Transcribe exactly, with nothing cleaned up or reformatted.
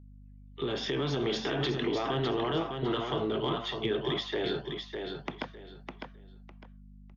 Les seves amistats hi trobaven alhora una font de goig i de tristesa.